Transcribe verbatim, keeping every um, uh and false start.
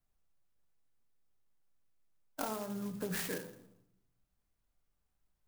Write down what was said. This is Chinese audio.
嗯，不是。